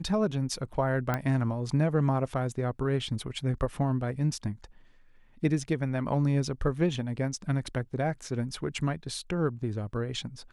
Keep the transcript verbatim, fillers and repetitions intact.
Intelligence acquired by animals never modifies the operations which they perform by instinct. It is given them only as a provision against unexpected accidents which might disturb these operations.